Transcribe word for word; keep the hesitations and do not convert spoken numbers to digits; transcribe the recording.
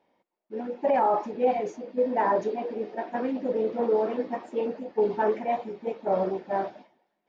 Le nucleotide è il sito d'indagine per il trattamento del dolore in pazienti con pancreatite cronica.